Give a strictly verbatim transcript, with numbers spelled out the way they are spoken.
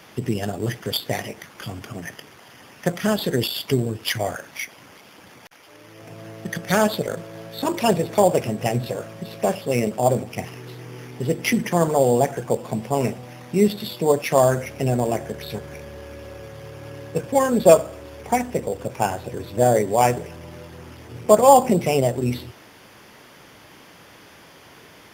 to be an electrostatic component. Capacitors store charge. The capacitor, sometimes it's called a condenser, especially in auto mechanics, is a two-terminal electrical component used to store charge in an electric circuit. The forms of practical capacitors vary widely, but all contain at least